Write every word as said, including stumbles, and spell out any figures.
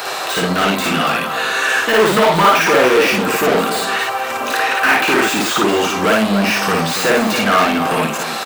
to ninety-nine. There was not much variation in performance. Accuracy scores ranged from seventy-nine point